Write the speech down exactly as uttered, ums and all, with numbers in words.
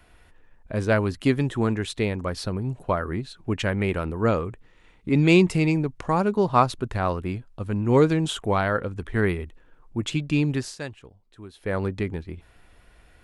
As I was given to understand by some inquiries which I made on the road, in maintaining the prodigal hospitality of a northern squire of the period, which he deemed essential to his family dignity.